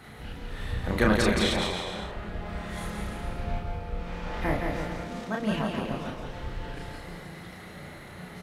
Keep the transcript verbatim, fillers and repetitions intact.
I'm gonna take a shower. Alright, let me help you.